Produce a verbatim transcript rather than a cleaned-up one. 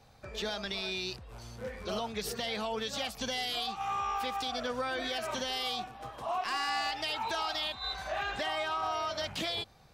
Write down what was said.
Germany, the longest stay holders yesterday, fifteen in a row yesterday, and they've done it. They are the king.